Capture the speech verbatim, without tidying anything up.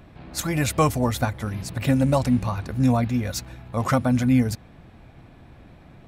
Swedish Bofors factories became the melting pot of new ideas, while Krupp engineers